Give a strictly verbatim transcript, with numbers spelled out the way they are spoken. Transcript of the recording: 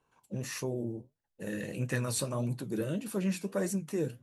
um show é, internacional muito grande, foi gente do país inteiro.